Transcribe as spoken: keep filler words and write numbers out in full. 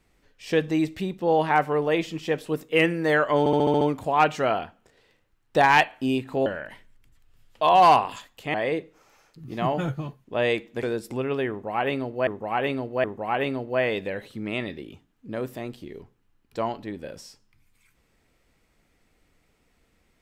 Should these people have relationships within their own quadra? That equals... Oh, can't, right? You know, like, it's literally rotting away, rotting away, rotting away their humanity. No, thank you. Don't do this.